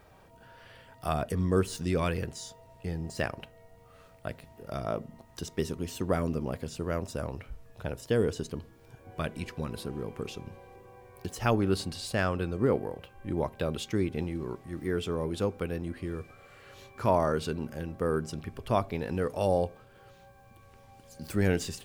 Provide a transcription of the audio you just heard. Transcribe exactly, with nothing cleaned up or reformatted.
uh, immerse the audience in sound, like uh, just basically surround them like a surround sound kind of stereo system, but each one is a real person. It's how we listen to sound in the real world. You walk down the street and you, your ears are always open and you hear cars and, and birds and people talking, and they're all three hundred sixty